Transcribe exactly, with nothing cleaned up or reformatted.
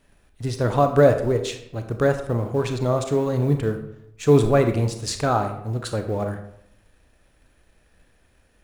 It is their hot breath which, like the breath from a horse's nostril in winter, shows white against the sky and looks like water.